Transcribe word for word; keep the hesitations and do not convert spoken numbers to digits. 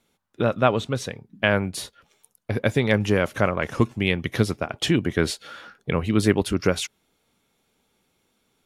that that was missing. And I, I think M J F kind of like hooked me in because of that too, because, you know, he was able to address